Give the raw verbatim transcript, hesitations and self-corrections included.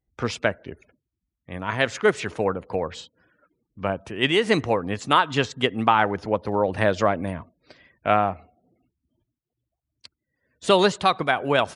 perspective. And I have scripture for it, of course. But it is important. It's not just getting by with what the world has right now. Uh, so let's talk about wealth